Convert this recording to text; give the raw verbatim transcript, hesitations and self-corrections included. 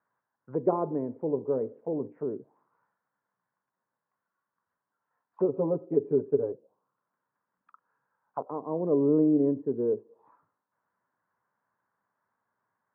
The God-man, full of grace, full of truth. So, so let's get to it today. I, I, I want to lean into this.